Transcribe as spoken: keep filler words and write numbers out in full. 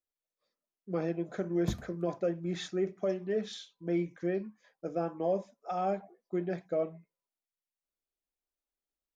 Mae hyn yn cynnwys cyfnodau mislif poenus, meigryn, y ddannodd a gwynegon.